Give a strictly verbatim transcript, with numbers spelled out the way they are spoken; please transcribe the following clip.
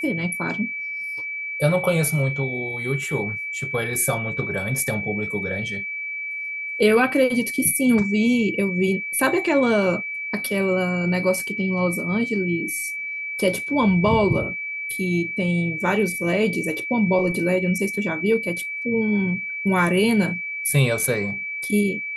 ver, né? Claro. Eu não conheço muito o YouTube. Tipo, eles são muito grandes, tem um público grande. Eu acredito que sim, eu vi, eu vi. Sabe aquela, aquela negócio que tem em Los Angeles, que é tipo uma bola que tem vários L E Ds, é tipo uma bola de L E D, eu não sei se tu já viu, que é tipo um, uma arena Sim, eu sei. que